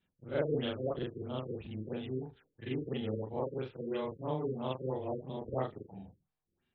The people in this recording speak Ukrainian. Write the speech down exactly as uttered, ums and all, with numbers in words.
Ведення закладів наших інтерв'ю кріплені роботи стає основою нашого власного практикуму.